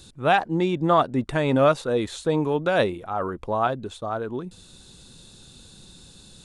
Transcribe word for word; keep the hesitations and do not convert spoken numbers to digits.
"That need not detain us a single day," I replied decidedly.